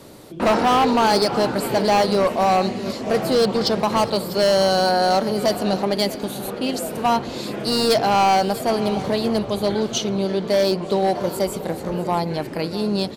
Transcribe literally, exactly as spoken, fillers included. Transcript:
Програма, яку я представляю, працює дуже багато з організаціями громадянського суспільства і населенням України по залученню людей до процесів реформування в країні.